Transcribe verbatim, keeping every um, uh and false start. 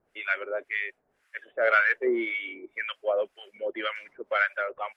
y la verdad que eso se agradece y siendo jugador pues motiva mucho para entrar al campo